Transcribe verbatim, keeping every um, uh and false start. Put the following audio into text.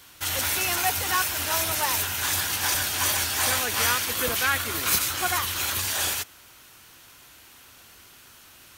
It's being lifted up and blown away. Kind of like the opposite of vacuuming. Correct.